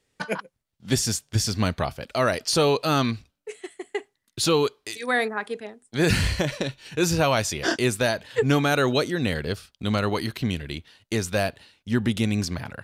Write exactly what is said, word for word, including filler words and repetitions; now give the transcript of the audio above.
This is this is my profit. All right. So um so you're wearing hockey pants. This is how I see it, is that no matter what your narrative, no matter what your community, is that your beginnings matter.